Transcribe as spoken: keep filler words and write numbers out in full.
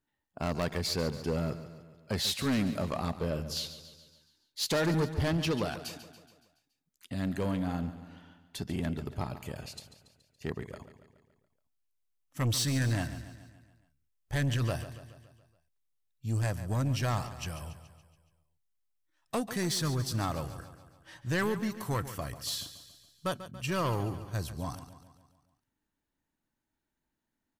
uh, like I said, uh, a string of op-eds, starting with Penn Jillette and going on to the end of the podcast. Here we go. From C N N, Penn Jillette. You have one job, Joe. Okay, so it's not over. There will be court fights, but Joe has won.